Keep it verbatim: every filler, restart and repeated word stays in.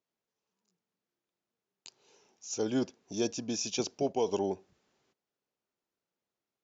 салют я тебе сейчас попу оторву